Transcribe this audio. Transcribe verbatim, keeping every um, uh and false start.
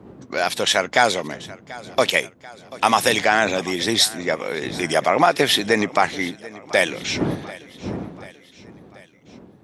αυτοσαρκάζομαι. Οκ. Okay. Άμα θέλει κανένας να τη ζήσει στη διαπραγμάτευση, δεν υπάρχει τέλος.